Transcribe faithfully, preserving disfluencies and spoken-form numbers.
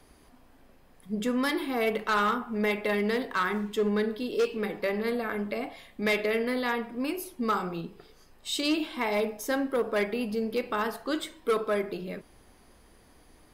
Jumman had uh maternal aunt, Jumman की एक maternal aunt है, मैटरनल आंट मीन्स मामी। शी हैड सम प्रॉपर्टी, जिनके पास कुछ प्रॉपर्टी है।